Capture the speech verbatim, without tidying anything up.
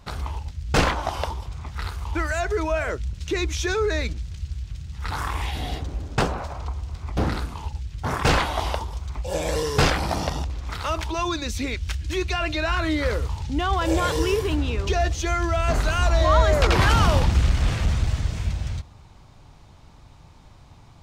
They're everywhere! Keep shooting! I'm blowing this heap! You gotta get out of here! No, I'm not leaving you! Get your ass out of here! Wallace, no!